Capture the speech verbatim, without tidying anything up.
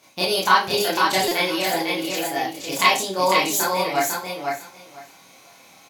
Any you talk, any you talk, just any years and any years, the tag team goal or something or something or.